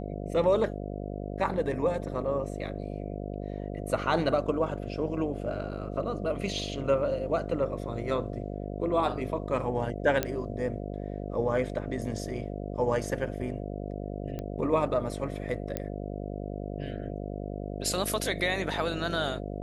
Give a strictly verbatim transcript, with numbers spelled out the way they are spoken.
بس انا بقول لك احنا دلوقتي خلاص يعني اتسحلنا بقى كل واحد في شغله، فخلاص بقى مفيش لغ- وقت للرفاهيات دي. كل واحد اه. بيفكر هو هيشتغل ايه قدام، هو هيفتح بيزنس ايه، هو هيسافر فين. مم. كل واحد بقى مسحول في حتة يعني. مم. بس انا الفتره الجايه يعني بحاول ان انا